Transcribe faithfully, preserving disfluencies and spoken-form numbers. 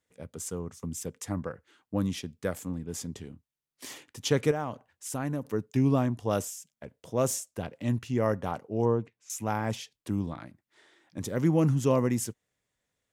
episode from September, one you should definitely listen to. To check it out, sign up for Throughline Plus at plus.npr.org slash Throughline. And to everyone who's already supported